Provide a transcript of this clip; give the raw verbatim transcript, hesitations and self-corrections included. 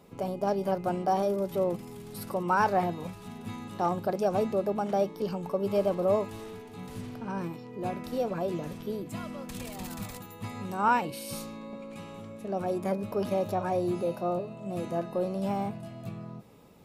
कहीं इधर इधर बंदा है वो जो उसको मार रहा है, वो डाउन कर दिया भाई। दो दो बंदा, एक किल हमको भी दे दे ब्रो। कहाँ है? लड़की है भाई, लड़की। नाइस। चलो भाई, इधर भी कोई है क्या भाई? देखो नहीं, इधर कोई नहीं है।